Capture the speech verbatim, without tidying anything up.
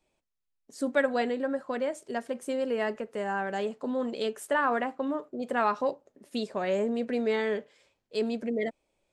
Súper bueno y lo mejor es la flexibilidad que te da, ¿verdad? Y es como un extra, ahora es como mi trabajo fijo, es mi primer, es mi primera.